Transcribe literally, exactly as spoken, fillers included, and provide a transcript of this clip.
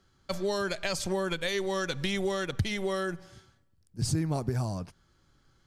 F word, an S word, an A word, a B word, a P word. The C might be hard.